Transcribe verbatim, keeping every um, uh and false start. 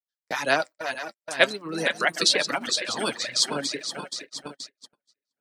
God, I, I, I haven't even really had breakfast yet, but I'm just going. I just want to get